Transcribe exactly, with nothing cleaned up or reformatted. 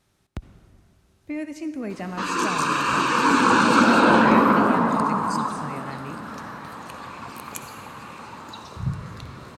Be oeddet ti'n dweud am Awstralia?